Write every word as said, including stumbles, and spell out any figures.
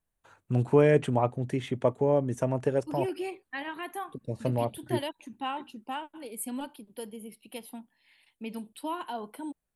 Donc ouais, tu m'as raconté je sais pas quoi, mais ça m'intéresse pas OK, en fait, OK. Alors attends, ce que tu es en train de me depuis tout à raconter. l'heure, tu parles, tu parles, et c'est moi qui te donne des explications. Mais donc toi, à aucun moment